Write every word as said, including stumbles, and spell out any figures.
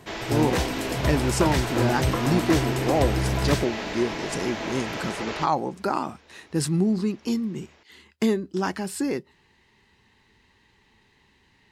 Oh, as the song said, I can leap over walls and jump over buildings, amen, because of the power of God that's moving in me. And like I said,